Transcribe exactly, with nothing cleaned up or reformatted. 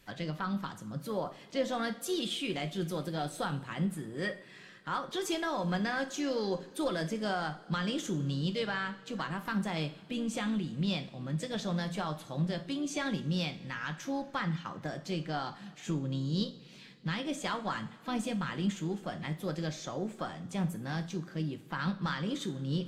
呃这个方法怎么做。这个时候呢，继续来制作这个蒜盘子。好，之前呢，我们呢就做了这个马铃薯泥，对吧？就把它放在冰箱里面。我们这个时候呢，就要从这冰箱里面拿出拌好的这个薯泥，拿一个小碗放一些马铃薯粉来做这个手粉，这样子呢就可以防马铃薯泥